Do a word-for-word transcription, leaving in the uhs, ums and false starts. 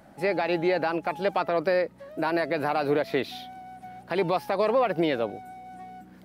যে গাড়ি দিয়ে ধান কাটলে পাতারতে ধান একে ঝাড়া ঝুরা শেষ, খালি বস্তা করবো বাড়িতে নিয়ে যাব।